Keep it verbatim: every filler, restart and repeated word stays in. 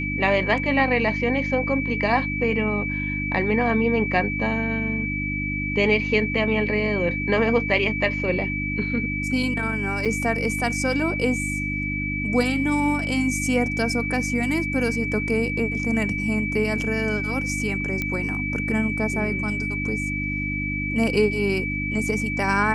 La verdad es que las relaciones son complicadas, pero al menos a mí me encanta tener gente a mi alrededor. No me gustaría estar sola. Sí, no, no, estar, estar solo es bueno en ciertas ocasiones, pero siento que el tener gente alrededor siempre es bueno, porque uno nunca sabe Mm, cuándo pues ne- eh, necesita